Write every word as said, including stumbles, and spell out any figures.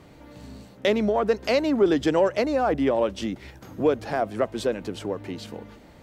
any more than any religion or any ideology would have representatives who are peaceful.